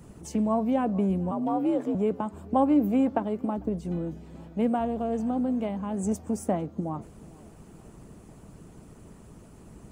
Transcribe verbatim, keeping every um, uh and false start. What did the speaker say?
Si moi envie habiller, moi envie rire, moi envie vivre pareil que moi tout du monde. Mais malheureusement, je gagne dix pour cent avec moi.